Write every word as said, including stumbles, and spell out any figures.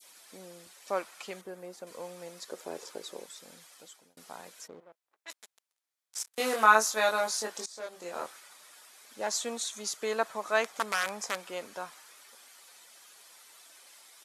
Mm, folk kæmpede med som unge mennesker for halvtreds år siden. Der skulle man bare ikke tale om. Det er meget svært at sætte det sådan derop. Jeg synes, vi spiller på rigtig mange tangenter.